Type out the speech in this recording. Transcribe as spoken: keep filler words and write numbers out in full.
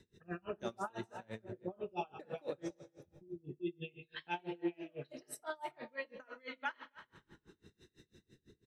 Comes to I just felt like I read that really bad.